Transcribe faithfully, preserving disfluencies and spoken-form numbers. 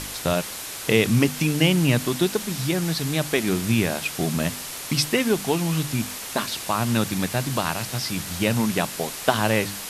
Star, ε, με την έννοια του ότι όταν πηγαίνουν σε μια περιοδεία, ας πούμε, πιστεύει ο κόσμος ότι τα σπάνε, ότι μετά την παράσταση βγαίνουν για ποτάρες,